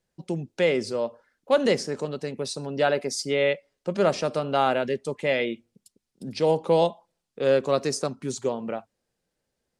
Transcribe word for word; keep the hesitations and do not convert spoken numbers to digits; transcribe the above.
un peso. Quando è secondo te in questo mondiale che si è proprio lasciato andare, ha detto ok, gioco eh, con la testa più sgombra?